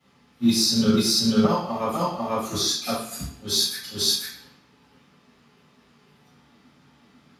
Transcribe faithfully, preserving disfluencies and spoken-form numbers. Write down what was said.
yessenma ɣef usefk.